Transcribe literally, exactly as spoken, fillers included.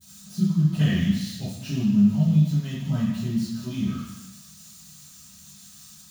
took the case of children only to make my case clear.